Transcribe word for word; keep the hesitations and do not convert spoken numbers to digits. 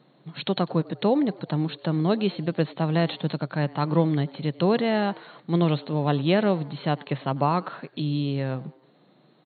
что такое питомник, потому что многие себе представляют, что это какая-то огромная территория, множество вольеров, десятки собак и